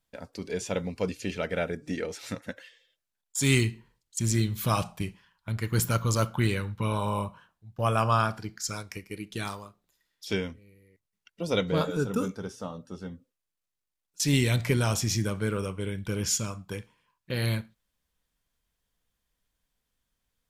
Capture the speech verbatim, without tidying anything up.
a tu- e sarebbe un po' difficile creare Dio, secondo me. Sì, sì, sì, infatti, anche questa cosa qui è un po', un po' alla Matrix anche che richiama. Sì, Eh, però Ma sarebbe, eh, tu, sarebbe interessante, sì. sì, anche là, sì, sì, davvero, davvero interessante. Eh,